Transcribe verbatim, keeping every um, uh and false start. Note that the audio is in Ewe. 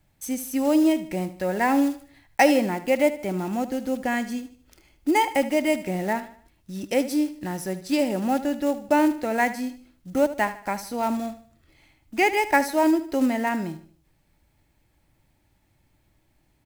siwo nye gẽtɔ la ŋu eye nàge ɖe tema mɔdodo gã dzi. Ne ege ɖe gẽ la, yi edzi nàzɔ dziehe mɔdodo gbãtɔ la dzi ɖo ta kasua mɔ. Ge ɖe kasua nutome la me.